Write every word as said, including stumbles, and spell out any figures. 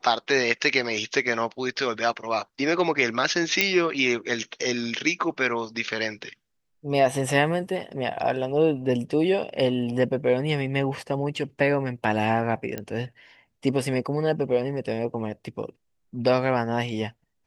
Parte de este que me dijiste que no pudiste volver a probar. Dime como que el más sencillo y el, el, el rico pero diferente. Mira, sinceramente, mira, hablando de- del tuyo, el de pepperoni a mí me gusta mucho, pero me empalaga rápido. Entonces, tipo, si me como una de pepperoni me tengo que comer, tipo, dos rebanadas y ya.